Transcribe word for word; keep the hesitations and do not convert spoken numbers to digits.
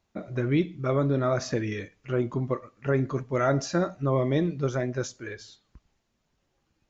David va abandonar la sèrie, reincorporant-se novament dos anys després.